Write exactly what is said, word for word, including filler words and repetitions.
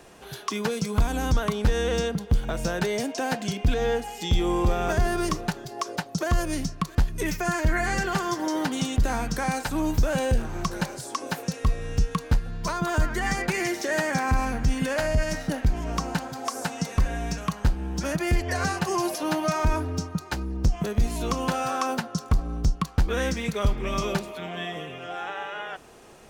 The way you holler my name as I dey enter the place, yo. Baby, baby, if I ran on me, takasufe. Mama jagi share village. Baby, takusuba, baby suba, baby come close to me.